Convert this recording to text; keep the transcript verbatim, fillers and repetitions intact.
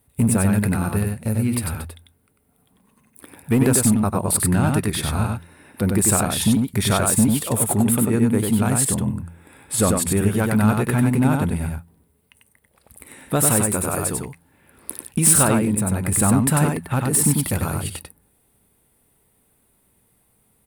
in seiner Gnade erwählt hat. Wenn das nun aber aus Gnade geschah, dann geschah es, geschah es nicht aufgrund von irgendwelchen Leistungen, sonst wäre ja Gnade keine Gnade mehr. Was heißt das also? Israel in seiner Gesamtheit hat es nicht erreicht.